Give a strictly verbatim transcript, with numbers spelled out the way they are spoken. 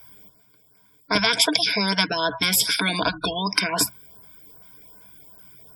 I've actually heard about this from a Gold Cast